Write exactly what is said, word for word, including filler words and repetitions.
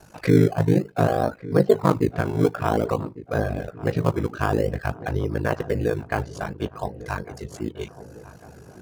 คืออันนี้เอ่อไม่ใช่ความผิดทางลูกค้าแล้วก็เอ่อไม่ใช่ความผิดลูกค้าเลยนะครับอันนี้มันน่าจะเป็นเรื่องการสื่อสารผิดของทางเอเจนซี่เอง